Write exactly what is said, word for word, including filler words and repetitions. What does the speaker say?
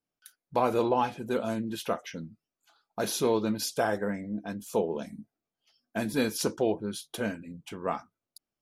By the light of their own destruction, I saw them staggering and falling, and their supporters turning to run.